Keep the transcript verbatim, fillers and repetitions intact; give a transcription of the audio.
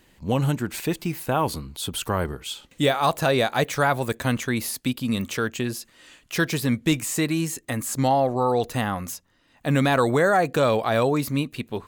one hundred fifty thousand subscribers. Yeah, I'll tell you, I travel the country speaking in churches, churches in big cities and small rural towns. And no matter where I go, I always meet people